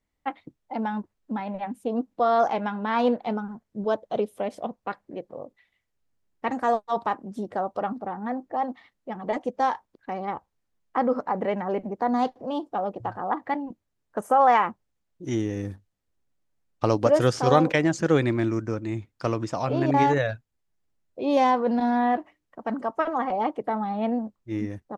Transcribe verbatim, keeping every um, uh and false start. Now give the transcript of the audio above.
eh, emang main yang simple, emang main, emang buat refresh otak gitu. Kan kalau P U B G, kalau perang-perangan kan yang ada kita kayak, aduh adrenalin kita naik nih, kalau kita kalah kan kesel ya. Iya. Kalau buat Terus seru-seruan kalau kayaknya seru ini main Ludo nih. Kalau bisa online iya, gitu ya. iya bener, kapan-kapan lah ya kita main. Iya.